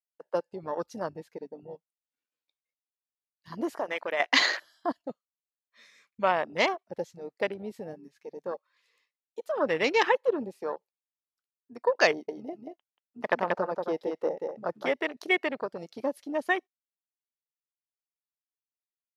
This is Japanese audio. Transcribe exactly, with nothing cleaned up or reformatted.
だったっていう、まあ、オチなんですけれども、なんですかね、これ。まあね、私のうっかりミスなんですけれど、いつもね、電源入ってるんですよ。で、今回ね、なんかたまたま消えていて、まあ、消えてる切れてることに気がつきなさいっ